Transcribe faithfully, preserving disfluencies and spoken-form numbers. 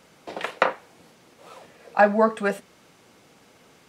I worked with